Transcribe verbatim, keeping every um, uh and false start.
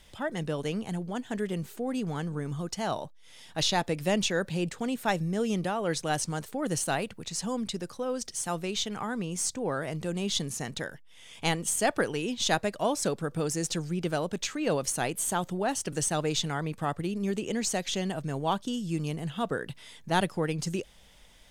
apartment building and a one hundred forty-one room hotel. A Shapik venture paid twenty-five million dollars last month for the site, which is home to the closed Salvation Army store and donation center. And separately, Shapik also proposes to redevelop a trio of sites southwest of the Salvation Army property near the intersection of Milwaukee, Union, and Hubbard. That according to the